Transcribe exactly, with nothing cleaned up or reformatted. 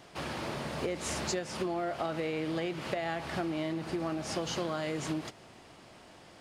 It's just more of a laid back, come in if you want to socialize and